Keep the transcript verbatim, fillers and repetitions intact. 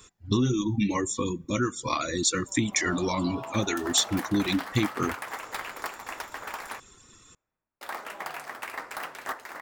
Blue morpho butterflies are featured along with others, including paper.